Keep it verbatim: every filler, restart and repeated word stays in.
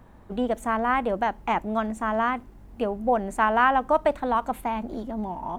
ดีกับซาร่าเดี๋ยวแบบแอบงอนซาร่าเดี๋ยวบ่นซาร่าแล้วก็ไปทะเลาะกับแฟนอีกอะหมอ